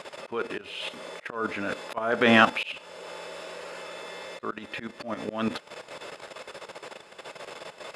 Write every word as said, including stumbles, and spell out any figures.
output is charging at five amps, thirty-two point one